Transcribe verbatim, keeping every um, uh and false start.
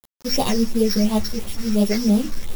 Für alle hier sehr herzlich willkommen.